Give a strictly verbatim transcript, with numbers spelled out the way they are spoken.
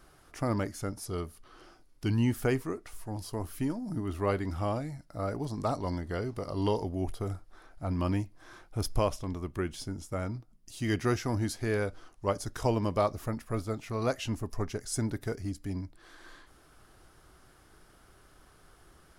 trying to make sense of the new favourite, Francois Fillon, who was riding high. Uh, it wasn't that long ago, but a lot of water and money has passed under the bridge since then. Hugo Drochon, who's here, writes a column about the French presidential election for Project Syndicate. He's been